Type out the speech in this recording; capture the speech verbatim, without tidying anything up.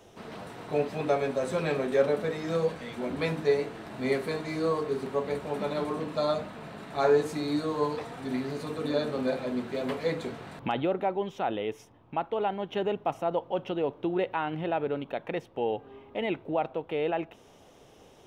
Con fundamentación en lo ya referido, e igualmente me he defendido de su propia espontánea voluntad, ha decidido dirigirse a sus autoridades donde admitían los hechos. Mayorga González mató la noche del pasado ocho de octubre a Ángela Verónica Crespo en el cuarto que él alquiló.